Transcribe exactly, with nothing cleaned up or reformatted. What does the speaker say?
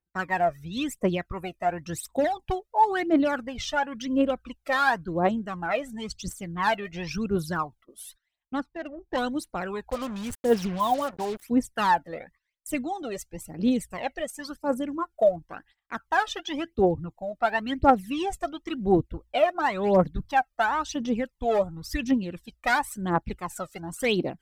Pagar à vista e aproveitar o desconto ou é melhor deixar o dinheiro aplicado, ainda mais neste cenário de juros altos? Nós perguntamos para o economista João Adolfo Stadler. Segundo o especialista, é preciso fazer uma conta. A taxa de retorno com o pagamento à vista do tributo é maior do que a taxa de retorno se o dinheiro ficasse na aplicação financeira?